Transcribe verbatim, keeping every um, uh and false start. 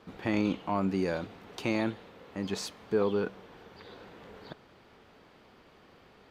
paint on the uh, can and just spilled it.